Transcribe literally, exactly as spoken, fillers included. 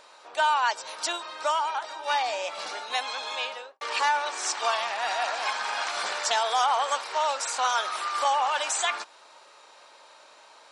Guards to Broadway, remember me to Herald Square. Tell all the folks on forty-second